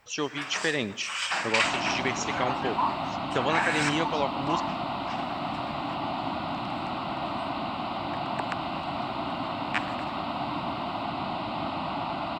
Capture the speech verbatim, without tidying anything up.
de ouvir diferente. Eu gosto de diversificar um pouco. Então eu vou na academia, eu coloco música.